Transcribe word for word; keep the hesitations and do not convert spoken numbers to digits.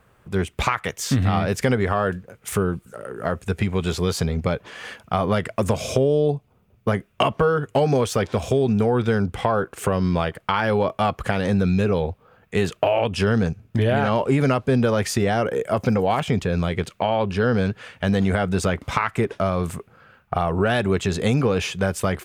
there's pockets. Mm-hmm. Uh, it's going to be hard for our, our, the people just listening, but uh, like the whole like upper, almost like the whole northern part from like Iowa up kind of in the middle is all German. Yeah. You know, even up into like Seattle, up into Washington, like it's all German. And then you have this like pocket of uh, red, which is English. That's like